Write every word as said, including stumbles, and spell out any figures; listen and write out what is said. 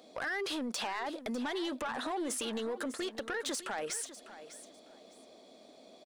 earned him, Tad, and the money you brought home this evening will complete the purchase price.